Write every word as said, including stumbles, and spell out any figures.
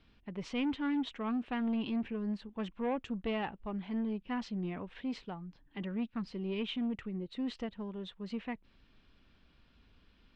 At the same time, strong family influence was brought to bear upon Henry Casimir of Friesland, and a reconciliation between the two stadholders was effected.